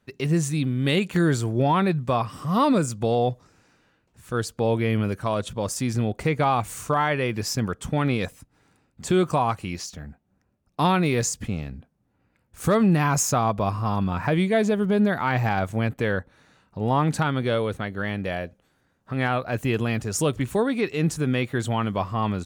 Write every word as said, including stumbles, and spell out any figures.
It is the Makers Wanted Bahamas Bowl. The first bowl game of the college football season will kick off Friday, December twentieth, two o'clock Eastern, on E S P N. From Nassau, Bahama. Have you guys ever been there? I have. Went there a long time ago with my granddad. Hung out at the Atlantis. Look, before we get into the Makers Wanted Bahamas